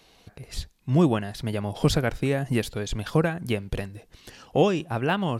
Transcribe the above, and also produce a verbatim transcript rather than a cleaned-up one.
Muy buenas, me llamo José García y esto es Mejora y Emprende. Hoy hablamos